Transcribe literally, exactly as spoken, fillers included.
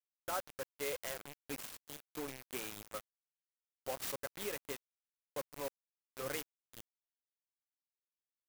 perché è rivestito in game. Posso capire che qualcuno lo rechi